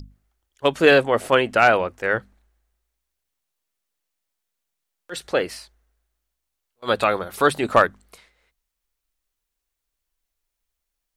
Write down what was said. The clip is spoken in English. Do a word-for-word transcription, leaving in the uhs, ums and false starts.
Hopefully I have more funny dialogue there. First place. What am I talking about? First new card.